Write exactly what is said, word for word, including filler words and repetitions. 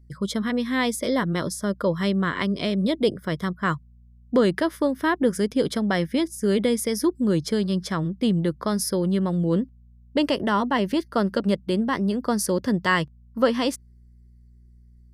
không trăm hai mươi hai sẽ là mẹo soi cầu hay mà anh em nhất định phải tham khảo. Bởi các phương pháp được giới thiệu trong bài viết dưới đây sẽ giúp người chơi nhanh chóng tìm được con số như mong muốn. Bên cạnh đó, bài viết còn cập nhật đến bạn những con số thần tài. Vậy hãy